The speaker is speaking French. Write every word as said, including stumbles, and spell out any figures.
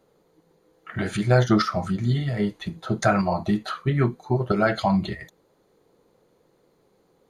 Le village d'Auchamvilliers a été totalement détruit au cours de la Grande Guerre.